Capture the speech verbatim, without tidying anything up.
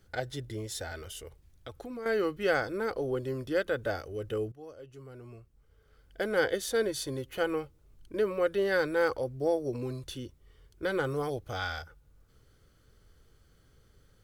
agye din saa no so. Akuma yɛ obi a na ɔwɔ nimdeɛ dada wɔ dawbɔ adwuma no mu. Ɛna ɛsane sinitwa no ne mmɔden a na ɔbɔ wɔ mu nti na nano awo paa.